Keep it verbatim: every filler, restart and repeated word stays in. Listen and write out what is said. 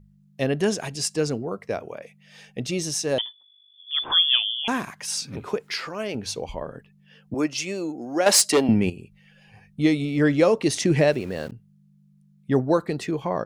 And it does, it just doesn't work that way. And Jesus said, relax and quit trying so hard. Would you rest in me? Your, your yoke is too heavy, man. You're working too hard.